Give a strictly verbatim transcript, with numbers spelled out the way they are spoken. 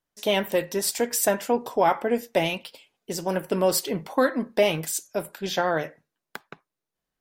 Scantha District Central Cooperative Bank is one of the most important banks of Gujarat.